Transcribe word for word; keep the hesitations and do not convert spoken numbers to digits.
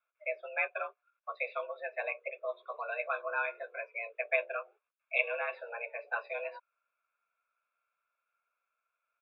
si es un metro o si son buses eléctricos, como lo dijo alguna vez el presidente Petro en una de sus manifestaciones.